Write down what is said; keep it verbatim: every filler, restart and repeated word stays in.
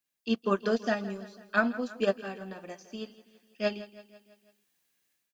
Y por dos años ambos viajaron a Brasil realizando giras.